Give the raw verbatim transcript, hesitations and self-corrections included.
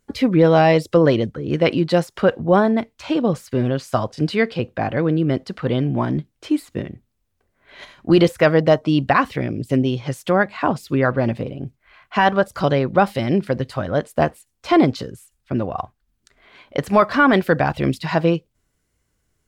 to realize belatedly that you just put one tablespoon of salt into your cake batter when you meant to put in one teaspoon. We discovered that the bathrooms in the historic house we are renovating had what's called a rough-in for the toilets that's ten inches from the wall. It's more common for bathrooms to have a